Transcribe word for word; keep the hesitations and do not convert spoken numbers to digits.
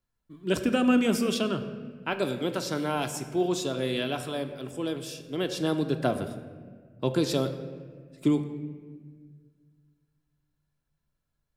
לך תדע מה הם יעשו השנה. אגב, באמת השנה, הסיפור הוא שהרי הלך להם, הלכו להם, באמת, שני עמודי תווך. אוקיי, ש... כאילו...